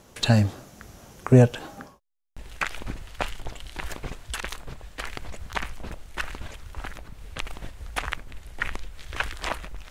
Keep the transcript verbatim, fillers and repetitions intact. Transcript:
time. Great.